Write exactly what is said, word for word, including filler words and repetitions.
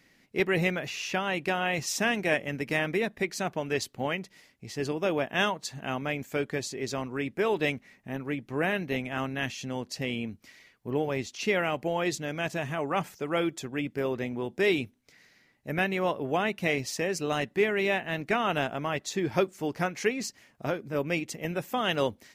Ibrahim Shy Guy Sanga in the Gambia picks up on this point. He says, although we're out, our main focus is on rebuilding and rebranding our national team. We'll always cheer our boys, no matter how rough the road to rebuilding will be. Emmanuel Waike says, Liberia and Ghana are my two hopeful countries. I hope they'll meet in the final.